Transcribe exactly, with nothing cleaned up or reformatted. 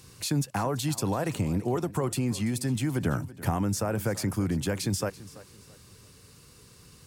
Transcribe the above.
allergies to lidocaine or the proteins used in Juvederm. Common side effects include injection site.